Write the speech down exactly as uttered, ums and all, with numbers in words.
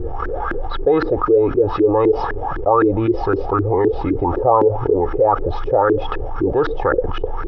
It's basically, I guess, your nice L E D system here so you can tell when your cap is charged and discharged.